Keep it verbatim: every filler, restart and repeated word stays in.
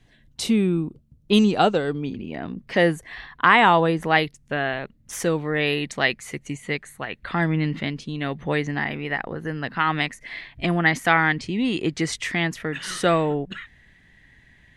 to any other medium, because I always liked the Silver Age, like sixty-six, like Carmine Infantino, Poison Ivy, that was in the comics, and when I saw her on T V, it just transferred so